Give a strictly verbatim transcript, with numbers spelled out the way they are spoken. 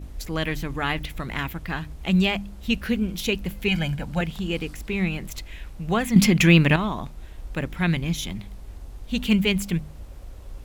letters arrived from Africa, and yet he couldn't shake the feeling that what he had experienced wasn't a dream at all, but a premonition. He convinced him